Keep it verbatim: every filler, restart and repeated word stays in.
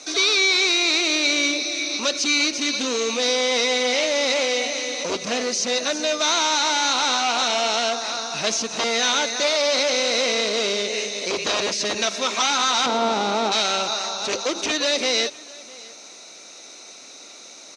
मची थी धूम उधर से अनवार हंसते आते इधर से नफहा जो उठ रहे